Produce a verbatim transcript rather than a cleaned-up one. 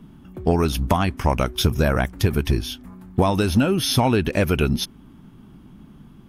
or as byproducts of their activities. While there's no solid evidence